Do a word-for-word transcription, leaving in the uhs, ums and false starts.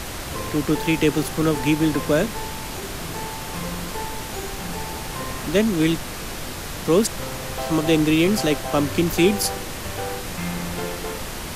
two to three tablespoons of ghee will require. Then we'll roast some of the ingredients like pumpkin seeds,